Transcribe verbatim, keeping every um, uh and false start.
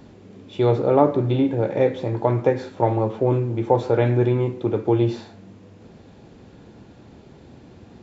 she was allowed to delete her apps and contacts from her phone before surrendering it to the police